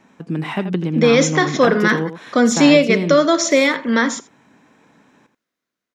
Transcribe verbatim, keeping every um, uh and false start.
De esta forma, consigue que todo sea más